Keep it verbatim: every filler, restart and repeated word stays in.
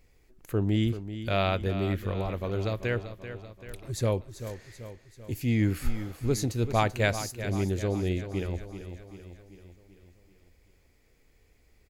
for me, for me uh, than maybe for a lot of others out there. So, if you've listened to the podcast, I mean, there's only, you know,